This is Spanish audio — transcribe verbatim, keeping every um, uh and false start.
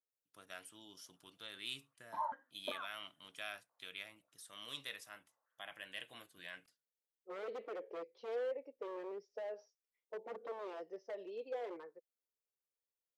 pues dan su, su punto de vista y llevan muchas teorías en- que son muy interesantes para aprender como estudiante. Oye, pero qué chévere que tengan estas oportunidades de salir y además de